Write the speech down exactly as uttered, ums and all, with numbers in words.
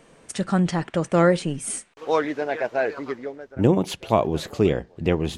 to contact authorities. Noah's plot was clear. There was